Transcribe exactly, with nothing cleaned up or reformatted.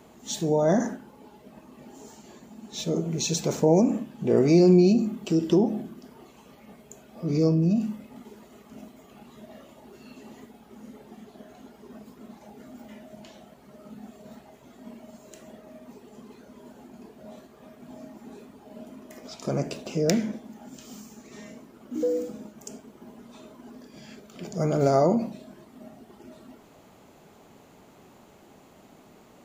It's the wire. So this is the phone, the Realme Q two. Realme. Let's connect it here. Click on allow.